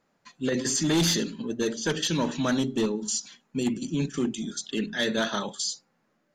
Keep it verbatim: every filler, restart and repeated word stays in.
Legislation, with the exception of money bills, may be introduced in either house.